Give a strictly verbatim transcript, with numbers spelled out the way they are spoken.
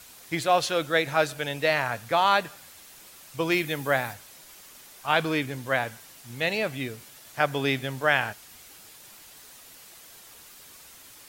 He's also a great husband and dad. God believed in Brad. I believed in Brad. Many of you have believed in Brad.